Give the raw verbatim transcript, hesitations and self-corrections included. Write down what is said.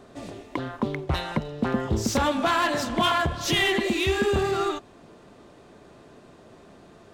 Somebody's watching you.